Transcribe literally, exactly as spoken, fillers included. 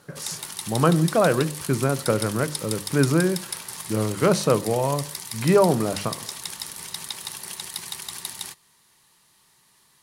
Moi-même, Nicolas Eric, président du Collège Amrex, a le plaisir de recevoir Guillaume Lachance.